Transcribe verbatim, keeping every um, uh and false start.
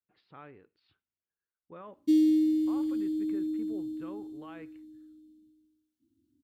science? Well, often it's because people don't like